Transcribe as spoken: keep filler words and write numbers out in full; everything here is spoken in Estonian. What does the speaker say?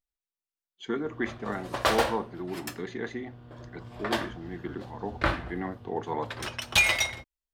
Söderqvisti ajendas toorsalateid uurima tõsiasi, et poodides on müügil üha rohkem erinevaid toorsalateid.